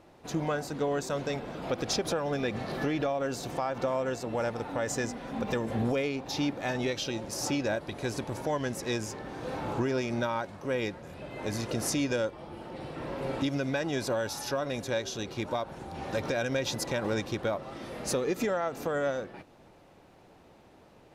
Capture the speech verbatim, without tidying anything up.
two months ago or something, but the chips are only like three dollars to five dollars or whatever the price is, but they're way cheap, and you actually see that because the performance is really not great. As you can see, the even the menus are struggling to actually keep up. Like the animations can't really keep up. So if you're out for a